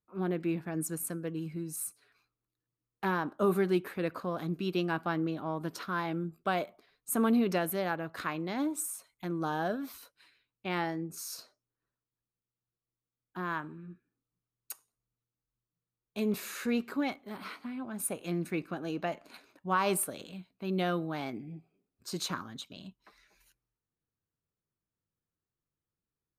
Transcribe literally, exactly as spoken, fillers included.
want to be friends with somebody who's um, overly critical and beating up on me all the time, but someone who does it out of kindness and love and um, infrequent, I don't want to say infrequently, but wisely. They know when to challenge me.